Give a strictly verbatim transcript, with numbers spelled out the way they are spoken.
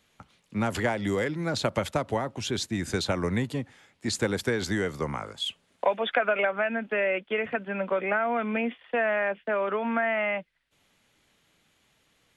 να βγάλει ο Έλληνας από αυτά που άκουσε στη Θεσσαλονίκη τις τελευταίες δύο εβδομάδες? Όπως καταλαβαίνετε, κύριε Χατζηνικολάου, εμείς ε, θεωρούμε